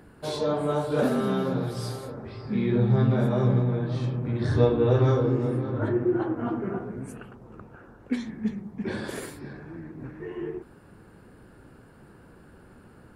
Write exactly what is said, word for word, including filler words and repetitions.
پیرهنش بیخبرم